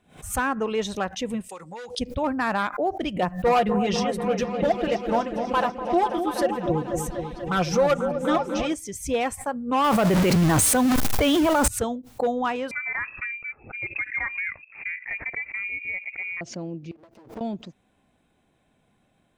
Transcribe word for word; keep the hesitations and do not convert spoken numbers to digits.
O Legislativo informou que tornará obrigatório o registro de ponto eletrônico para todos os servidores. Major não disse se essa nova determinação tem relação com a exoneração de ponto.